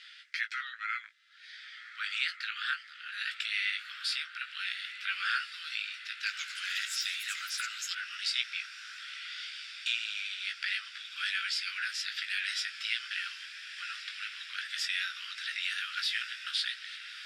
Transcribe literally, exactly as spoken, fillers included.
¿Qué tal el verano? Muy bien, trabajando. La verdad es que, como siempre, pues trabajando y intentando pues seguir avanzando por el municipio. Y esperemos pues coger a ver si ahora a finales de septiembre o en octubre pues coger que sea dos o tres días de vacaciones, no sé.